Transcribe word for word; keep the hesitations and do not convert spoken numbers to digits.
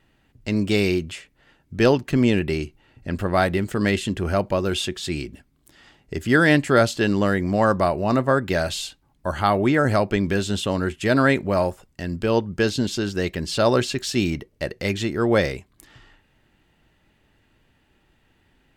engage, build community, and provide information to help others succeed. If you're interested in learning more about one of our guests or how we are helping business owners generate wealth and build businesses they can sell or succeed at Exit Your Way,